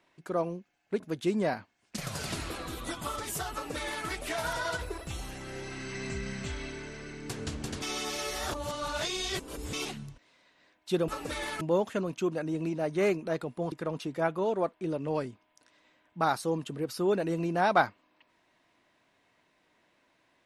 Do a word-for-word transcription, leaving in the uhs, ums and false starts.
ក្រុង Rich Virginiaជាដំបូងខ្ញុំនឹងជួបអ្នកនាងនីណាយើងដែលកំពុងទីក្រុង Chicago រដ្ឋ Illinois បាទសូមជម្រាបសួរអ្នកនាងនីណាបាទ